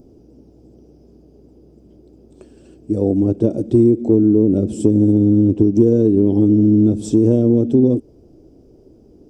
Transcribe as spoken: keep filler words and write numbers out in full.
يوم تأتي كل نفس تجادل عن نفسها وتوفى